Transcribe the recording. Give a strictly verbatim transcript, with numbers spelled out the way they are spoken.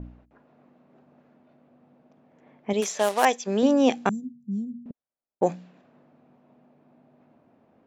Рисовать мини ам ням ку.